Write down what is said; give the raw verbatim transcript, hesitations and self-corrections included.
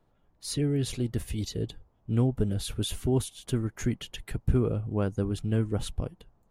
Seriously defeated, Norbanus was forced to retreat to Capua where there was no respite.